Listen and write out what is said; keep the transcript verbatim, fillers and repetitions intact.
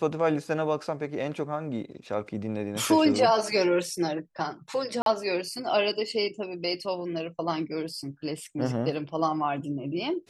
Spotify listene baksan peki en çok hangi şarkıyı dinlediğini Full şaşırırım. caz görürsün Arıkan. Full caz görürsün. Arada şey tabii Beethoven'ları falan görürsün. Klasik Hı hı. müziklerin falan var dinlediğim.